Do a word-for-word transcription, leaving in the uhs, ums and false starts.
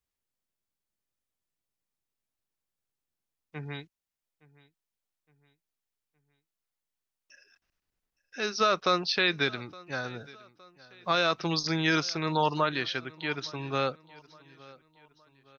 Hı hı. Hı hı. Hı hı. E zaten şey derim yani hayatımızın yarısını normal yaşadık, yarısında